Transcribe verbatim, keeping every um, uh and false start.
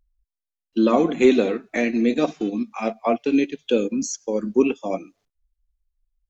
Loudhailer and megaphone are alternative terms for bullhorn.